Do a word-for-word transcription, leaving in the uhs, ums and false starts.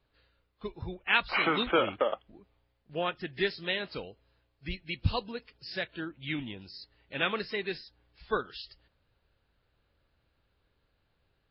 who, who absolutely want to dismantle the, the public sector unions. And I'm going to say this first.